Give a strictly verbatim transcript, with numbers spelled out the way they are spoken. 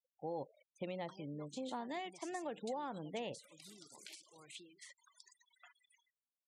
있고 재미날 수 있는 순간을 찾는 걸 좋아하는데